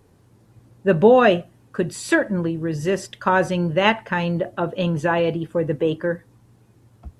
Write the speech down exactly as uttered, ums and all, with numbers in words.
The boy could certainly resist causing that kind of anxiety for the baker.